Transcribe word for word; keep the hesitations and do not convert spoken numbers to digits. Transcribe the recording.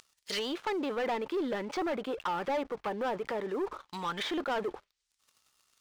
Refund ఇవ్వడానికి లంచం అడిగే ఆదాయపు పన్ను అధికారులు మనుషులు కాదు.